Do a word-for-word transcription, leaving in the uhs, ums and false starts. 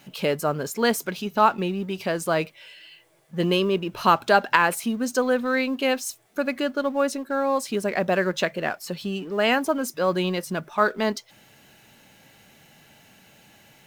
kids on this list, but he thought maybe because like the name maybe popped up as he was delivering gifts for the good little boys and girls, he was like, I better go check it out. So he lands on this building. It's an apartment.